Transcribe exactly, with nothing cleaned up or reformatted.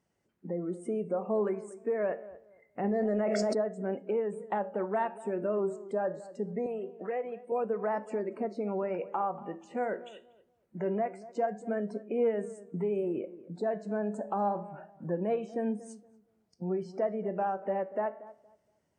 They receive the Holy Spirit. And then the next judgment is at the rapture, those judged to be ready for the rapture, the catching away of the church. The next judgment is the judgment of the nations. We studied about that. That